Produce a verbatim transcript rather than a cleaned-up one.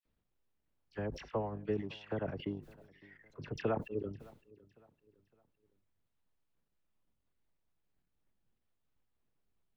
لعبت طبعا بالي الشارع أكيد. كنت بتلعب إيه بقى؟